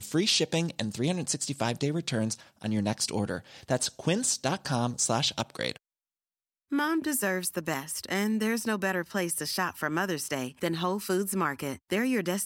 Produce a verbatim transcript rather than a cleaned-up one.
Free shipping and three sixty-five day returns on your next order. That's quince.com slash upgrade. Mom deserves the best, and there's no better place to shop for Mother's Day than Whole Foods Market. They're your destination